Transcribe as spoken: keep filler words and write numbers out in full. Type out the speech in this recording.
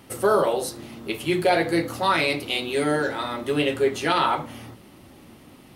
Referrals, if you've got a good client and you're um, doing a good job,